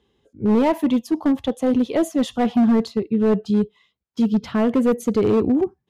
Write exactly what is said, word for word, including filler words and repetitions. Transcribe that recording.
mehr für die Zukunft tatsächlich ist. Wir sprechen heute über die Digitalgesetze der E U.